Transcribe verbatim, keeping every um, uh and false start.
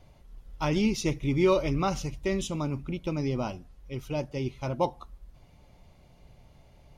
Allí se escribió el más extenso manuscrito medieval, el Flateyjarbók.